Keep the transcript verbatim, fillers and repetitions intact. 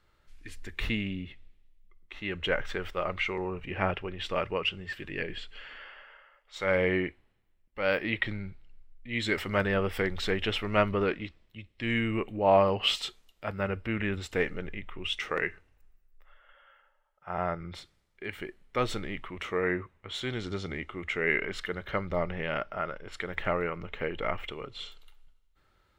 is the key key objective that I'm sure all of you had when you started watching these videos. So, but you can use it for many other things. So just remember that you, you do whilst, and then a Boolean statement equals true. And if it doesn't equal true, as soon as it doesn't equal true, it's going to come down here and it's going to carry on the code afterwards.